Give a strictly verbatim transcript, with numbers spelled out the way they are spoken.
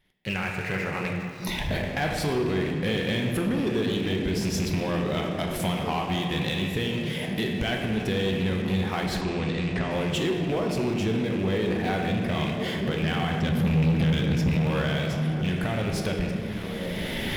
an eye for treasure hunting? Absolutely. And for me, the eBay business is more of a, a fun hobby than anything. It, back in the day, you know, in high school and in college, it was a legitimate way to have income. But now I definitely look at it as more as, you know, kind of a stepping